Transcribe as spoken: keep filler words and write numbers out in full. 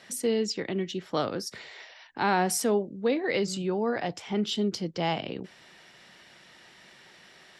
This is your energy flows. Uh, so where is your attention today?